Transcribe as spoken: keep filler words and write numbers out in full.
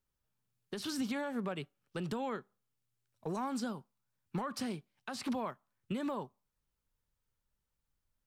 This was the year, everybody. Lindor, Alonso, Marte, Escobar, Nimmo.